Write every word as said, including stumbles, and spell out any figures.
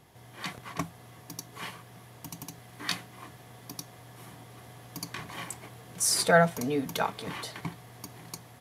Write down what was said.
Let's start off a new document.